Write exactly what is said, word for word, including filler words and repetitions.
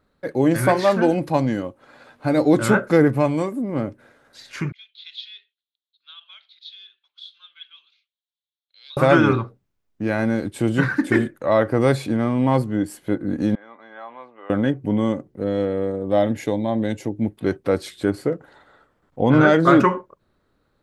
E, O Evet insanlar da işte. onu tanıyor. Hani o çok Evet. garip, anladın mı? Çünkü keçi ne yapar? Keçi kokusundan belli olur. Adı Tabii. ölürdüm. Yani çocuk çocuk arkadaş inanılmaz bir spe- inan- inanılmaz bir örnek. Bunu e, vermiş olman beni çok mutlu etti açıkçası. Onun Evet. Ben harici çok